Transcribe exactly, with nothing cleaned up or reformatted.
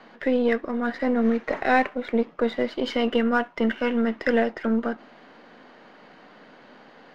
püüab oma sõnumite äärmuslikkuses isegi Martin Helme teletrumbat.